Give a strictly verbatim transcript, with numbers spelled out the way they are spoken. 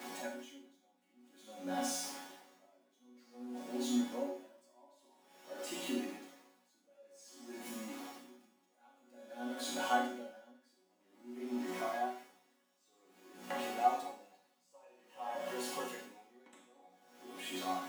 temperature, there's no, there's no mess, uh, there's no drill holes in your boat, and it's also articulated so that it's with the, with the dynamics or the hydrodynamics of moving your kayak. So if you mount on the side of your kayak just perfectly, she's on.